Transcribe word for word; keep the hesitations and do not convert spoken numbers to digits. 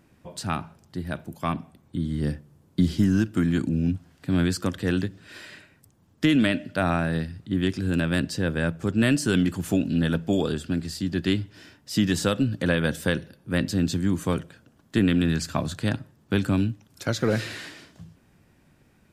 optager det her program i, i hedebølgeugen, kan man vist godt kalde det. Det er en mand, der i virkeligheden er vant til at være på den anden side af mikrofonen, eller bordet, hvis man kan sige det, det. Sige det sådan, eller i hvert fald vant til at interviewe folk. Det er nemlig Niels Krause-Kjær. Velkommen. Tak skal du have.